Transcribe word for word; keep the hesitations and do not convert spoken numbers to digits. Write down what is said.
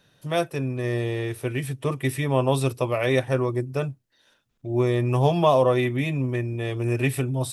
سمعت ان في الريف التركي في مناظر طبيعية حلوة جدا، وان هم قريبين من من الريف المصري.